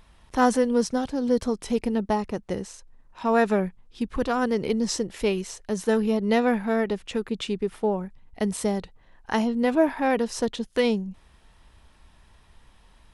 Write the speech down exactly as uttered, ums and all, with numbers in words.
Thazin was not a little taken aback at this. However, he put on an innocent face, as though he had never heard of Chokichi before, and said, "I have never heard of such a thing."